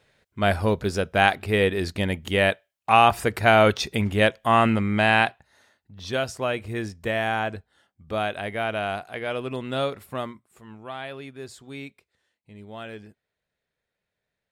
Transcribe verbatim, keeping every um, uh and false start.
my hope is that that kid is going to get off the couch and get on the mat just like his dad. But I got a I got a little note from from Riley this week, and he wanted